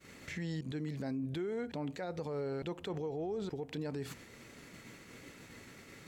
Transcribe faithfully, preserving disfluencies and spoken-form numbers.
Puis deux mille vingt-deux, dans le cadre d'Octobre Rose, pour obtenir des fonds